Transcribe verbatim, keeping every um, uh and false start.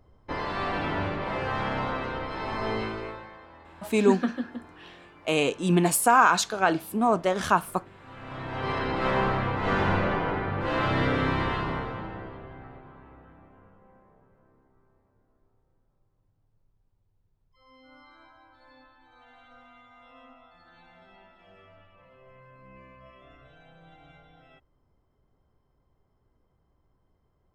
אפילו היא מנסה אשכרה לפנות דרך ההפקה.